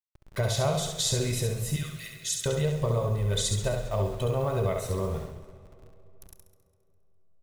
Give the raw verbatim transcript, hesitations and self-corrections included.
Casals se licenció en Historia por la Universitat Autònoma de Barcelona.